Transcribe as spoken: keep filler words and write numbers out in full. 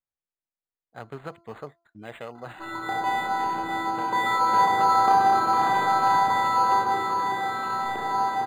آه بالضبط وصلت ما شاء الله.